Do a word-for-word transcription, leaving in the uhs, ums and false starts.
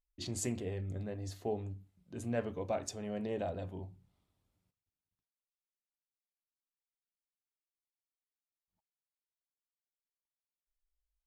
kitchen sink at him, and then his form has never got back to anywhere near that level.